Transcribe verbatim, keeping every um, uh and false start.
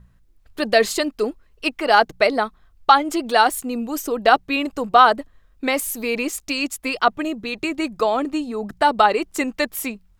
ਪ੍ਰਦਰਸ਼ਨ ਤੋਂ ਇੱਕ ਰਾਤ ਪਹਿਲਾਂ ਪੰਜ ਗਲਾਸ ਨਿੰਬੂ ਸੋਡਾ ਪੀਣ ਤੋਂ ਬਾਅਦ ਮੈਂ ਸਵੇਰੇ ਸਟੇਜ 'ਤੇ ਆਪਣੇ ਬੇਟੇ ਦੇ ਗਾਉਣ ਦੀ ਯੋਗਤਾ ਬਾਰੇ ਚਿੰਤਤ ਸੀ।